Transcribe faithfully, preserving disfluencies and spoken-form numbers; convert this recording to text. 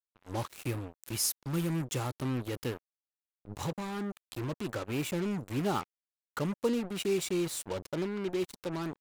मह्यं विस्मयं जातं यत् भवान् किमपि गवेषणं विना कम्पनीविशेषे स्वधनं निवेशितवान्।